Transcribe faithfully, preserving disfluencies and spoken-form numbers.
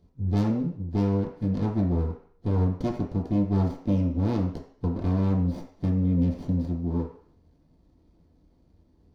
Then, there and everywhere, the difficulty was the want of arms and munitions of war.